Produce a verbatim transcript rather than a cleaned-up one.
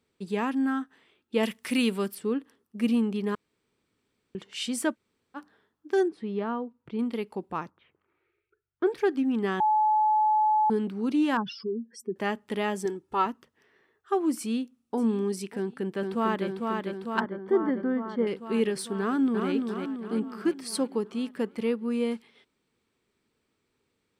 iarna, iar crivățul, grindina și zăpada dănțuiau printre copaci. Într-o dimineață, când uriașul stătea treaz în pat, auzi o muzică încântătoare, încântătoare atât de dulce îi răsuna în urechi, încât socoti că trebuie